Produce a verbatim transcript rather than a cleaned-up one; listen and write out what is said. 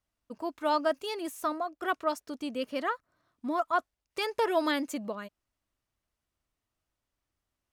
को प्रगति अनि समग्र प्रस्तुति देखेर म अत्यन्त रोमाञ्चित भएँ।